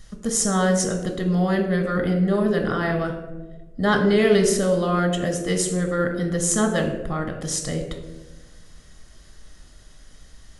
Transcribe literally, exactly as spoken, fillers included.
the size of the Des Moines River in northern Iowa, not nearly so large as this river in the southern part of the state.